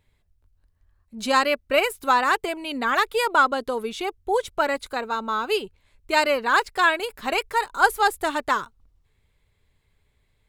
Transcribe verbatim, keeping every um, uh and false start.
જ્યારે પ્રેસ દ્વારા તેમની નાણાકીય બાબતો વિશે પૂછપરછ કરવામાં આવી ત્યારે રાજકારણી ખરેખર અસ્વસ્થ હતા.